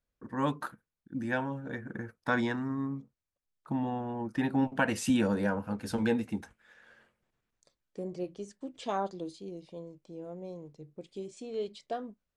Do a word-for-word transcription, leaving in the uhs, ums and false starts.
rock, digamos, es- está bien como, tiene como un parecido, digamos, aunque son bien distintos. Tendré que escucharlo, sí, definitivamente, porque sí, de hecho,